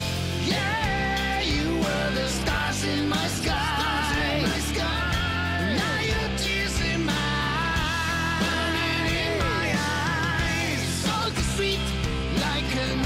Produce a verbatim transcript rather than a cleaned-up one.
Yeah, you were the stars in my sky. Now you're tears in my eyes. Burning in my eyes. Salty sweet like an